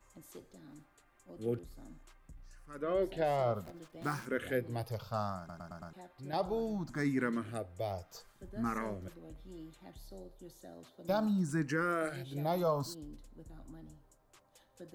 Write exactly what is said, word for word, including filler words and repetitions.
فدا کرد بهر خدمت خان، نبود غیر محبت مرام. دمی ز جهد نیاست